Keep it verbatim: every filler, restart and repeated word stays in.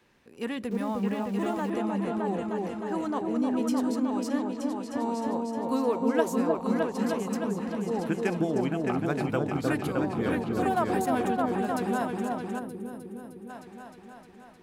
예를 들면 우리가 코로나 때문에도 회원화 오님이 치솟은 것은 그걸 몰랐어요. 그걸 사실 예측을 못했고 그때 뭐 오히려 망가진다고 그랬죠. 코로나 발생할 줄도 몰랐지만